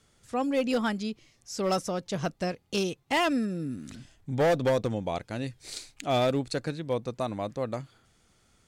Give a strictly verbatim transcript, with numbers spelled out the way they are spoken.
From radio ਹਾਂਜੀ ਸੋਲਾਂ ਸੌ ਚੁਹੱਤਰ ਏ ਐਮ। ਬਹੁਤ ਬਹੁਤ ਮੁਬਾਰਕਾਂ ਜੀ। ਰੂਪ ਚੱਕਰ ਜੀ ਬਹੁਤ ਧੰਨਵਾਦ ਤੁਹਾਡਾ।